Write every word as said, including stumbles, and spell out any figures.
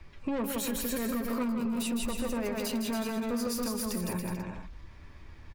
Mów, czy którego konie nosił chłopca jak ciężarem pozostał w tyle.